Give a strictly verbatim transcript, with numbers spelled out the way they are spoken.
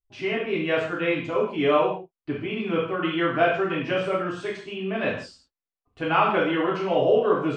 champion yesterday in Tokyo, defeating the thirty-year veteran in just under sixteen minutes. Tanaka, the original holder of this